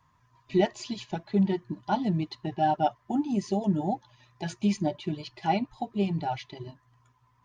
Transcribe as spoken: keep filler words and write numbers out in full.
Plötzlich verkündeten alle Mitbewerber unisono, dass dies natürlich kein Problem darstelle.